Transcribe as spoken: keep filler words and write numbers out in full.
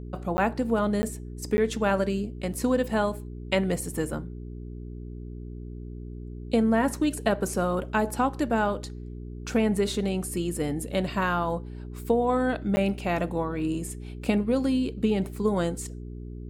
of proactive wellness, spirituality, intuitive health, and mysticism. In last week's episode, I talked about transitioning seasons and how four main categories can really be influenced